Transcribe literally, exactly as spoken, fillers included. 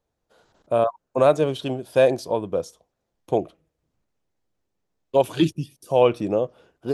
Äh, und dann hat sie einfach geschrieben, thanks, all the best. Punkt. Auf richtig salty, ne?